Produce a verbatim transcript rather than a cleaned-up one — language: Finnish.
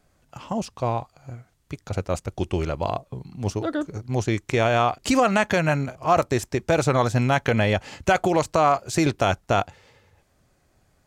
hauskaa, pikkasen tällaista kutuilevaa musu- okay. musiikkia ja kivan näköinen artisti, persoonallisen näköinen. Ja tämä kuulostaa siltä, että